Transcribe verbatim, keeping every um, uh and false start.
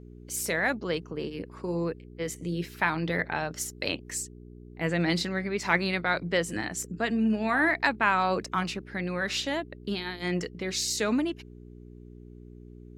Sara Blakely, who is the founder of Spanx. As I mentioned, we're going to be talking about business, but more about entrepreneurship. And there's so many